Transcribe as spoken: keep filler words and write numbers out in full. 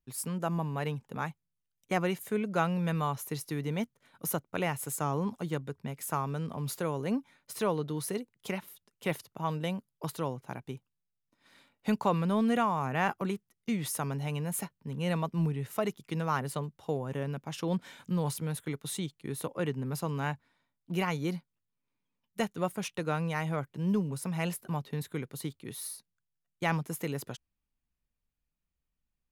da mamma ringte meg. Jeg var i full gang med masterstudiet mitt og satt på lesesalen og jobbet med eksamen om stråling, stråledoser, kreft, kreftbehandling og stråleterapi. Hun kom med noen rare og litt usammenhengende setninger om at morfar ikke kunne være sånn pårørende person nå som hun skulle på sykehus og ordne med sånne greier. Dette var første gang jeg hørte noe som helst om at hun skulle på sykehus. Jeg måtte stille spørsmål.